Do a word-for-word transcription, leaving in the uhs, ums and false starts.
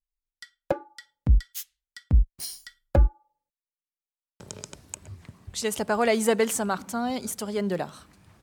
Je laisse la parole à Isabelle Saint-Martin, historienne de l'art.